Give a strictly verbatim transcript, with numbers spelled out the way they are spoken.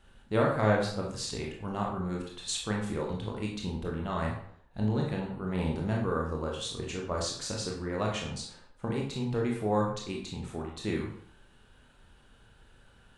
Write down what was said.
The archives of the state were not removed to Springfield until eighteen thirty-nine, and Lincoln remained a member of the legislature by successive re-elections from eighteen thirty-four to eighteen forty-two.